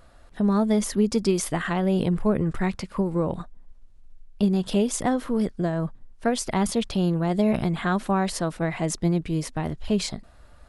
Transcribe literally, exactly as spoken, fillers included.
From all this we deduce the highly important practical rule. In a case of Whitlow, first ascertain whether and how far sulfur has been abused by the patient.